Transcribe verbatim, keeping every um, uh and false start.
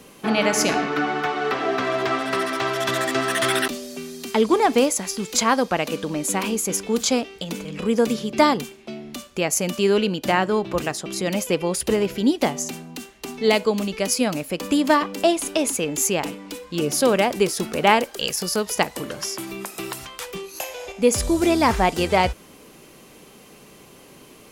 Generación. ¿Alguna vez has luchado para que tu mensaje se escuche entre el ruido digital? ¿Te has sentido limitado por las opciones de voz predefinidas? La comunicación efectiva es esencial y es hora de superar esos obstáculos. Descubre la variedad